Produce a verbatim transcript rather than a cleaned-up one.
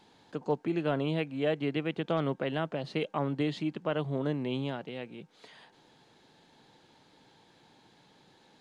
ਤਾਂ ਕਾਪੀ ਲਗਾਉਣੀ ਹੈਗੀ ਆ ਜਿਹਦੇ ਵਿੱਚ ਤੁਹਾਨੂੰ ਪਹਿਲਾਂ ਪੈਸੇ ਆਉਂਦੇ ਸੀ ਤੇ ਪਰ ਹੁਣ ਨਹੀਂ ਆ ਰਹੇ ਹੈਗੇ।